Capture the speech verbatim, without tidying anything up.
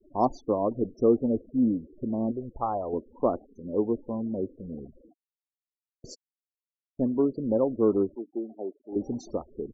Ostrog had chosen a huge, commanding pile of crushed and overthrown masonry. Timbers and metal girders were being hastily constructed.